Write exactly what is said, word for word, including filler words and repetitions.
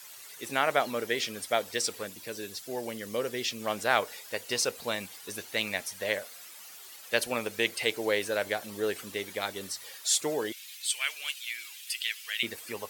It's not about motivation, it's about discipline, because it is for when your motivation runs out, that discipline is the thing that's there. That's one of the big takeaways that I've gotten really from David Goggins' story. So I want you to get ready to feel the